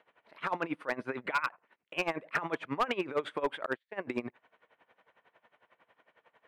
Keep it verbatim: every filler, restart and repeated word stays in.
how many friends they've got and how much money those folks are sending